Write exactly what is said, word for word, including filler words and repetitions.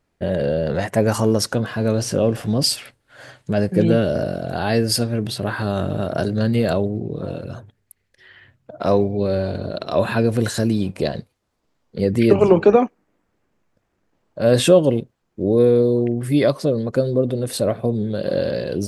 آه، محتاج اخلص كام حاجة بس الاول في مصر. بعد كده مم. آه، عايز اسافر بصراحة المانيا او آه، او آه، او حاجة في الخليج يعني. يا دي يا شغل دي. وكده. آه، شغل. و- وفي اكتر من مكان برضو نفسي اروحهم، آه،